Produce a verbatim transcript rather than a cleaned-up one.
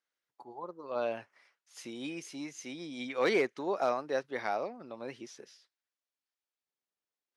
Córdoba. Sí, sí, sí. Y oye, ¿tú a dónde has viajado? No me dijiste.